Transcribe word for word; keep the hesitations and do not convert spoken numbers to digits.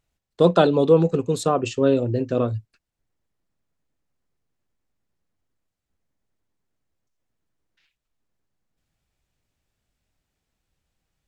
اتوقع الموضوع ممكن يكون صعب شويه، ولا انت رايك؟